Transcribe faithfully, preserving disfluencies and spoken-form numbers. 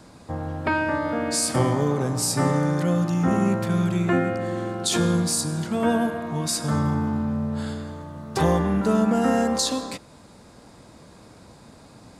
소란스러운 이별이 촌스러워서 덤덤한 척